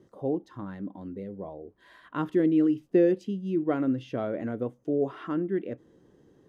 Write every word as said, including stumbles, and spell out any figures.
called time on their role. After a nearly thirty-year run on the show and over four hundred episodes,